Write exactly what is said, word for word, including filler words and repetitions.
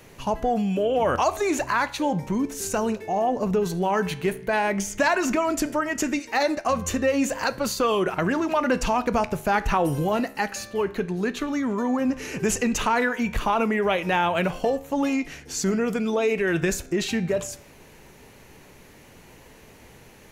couple more of these actual booths selling all of those large gift bags. That is going to bring it to the end of today's episode. I really wanted to talk about the fact how one exploit could literally ruin this entire economy right now, and hopefully sooner than later this issue gets